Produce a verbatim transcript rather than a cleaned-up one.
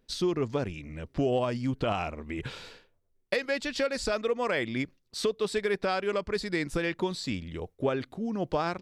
Survarin può aiutarvi. E invece c'è Alessandro Morelli, sottosegretario alla Presidenza del Consiglio. Qualcuno parla